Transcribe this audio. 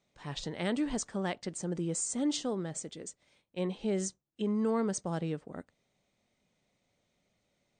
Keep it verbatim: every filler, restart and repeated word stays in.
Pastor Andrew has collected some of the essential messages in his enormous body of work.